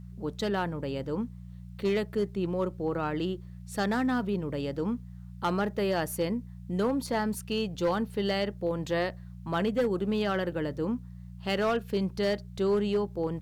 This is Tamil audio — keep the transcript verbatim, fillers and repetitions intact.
ஒச்சலானுடையதும், கிழக்கு திமோர் போராளி சனானாவினுடையதும், அமர்தயா சென், நோம் சாம்ஸ்கி, ஜான் ஃபிலேர் போன்ற மனித உரிமையாளர்களதும், ஹெரால்ட் பின்ட்டர், டோரியோ போன்ற